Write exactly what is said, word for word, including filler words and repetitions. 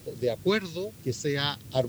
de acuerdo, que sea armónico.